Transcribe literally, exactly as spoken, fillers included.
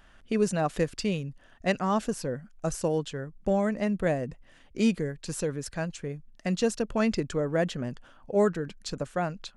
He was now fifteen, an officer, a soldier, born and bred, eager to serve his country, and just appointed to a regiment ordered to the front.